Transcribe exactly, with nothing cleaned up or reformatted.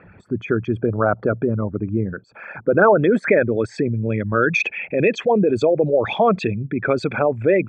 the church has been wrapped up in over the years. But now a new scandal has seemingly emerged, and it's one that is all the more haunting because of how vague